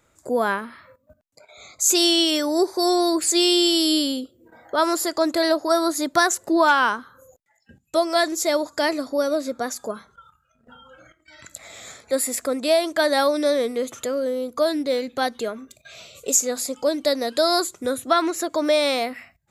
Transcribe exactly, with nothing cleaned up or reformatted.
Cuá. Sí, uhu, sí. Vamos a encontrar los huevos de Pascua. Pónganse a buscar los huevos de Pascua. Los escondí en cada uno de nuestro rincón del patio. Y si los encuentran a todos, nos vamos a comer.